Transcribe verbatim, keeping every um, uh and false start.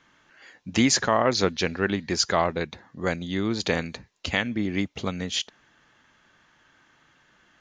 These cars are generally discarded when used and can be replenished.